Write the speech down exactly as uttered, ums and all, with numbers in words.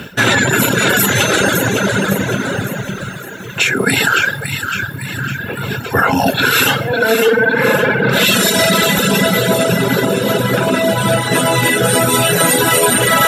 Chewie, we're home.